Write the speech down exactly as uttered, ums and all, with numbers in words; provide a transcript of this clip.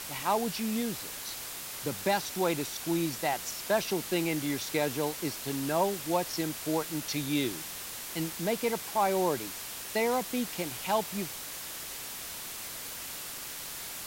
How would you use it? The best way to squeeze that special thing into your schedule is to know what's important to you and make it a priority. Therapy can help you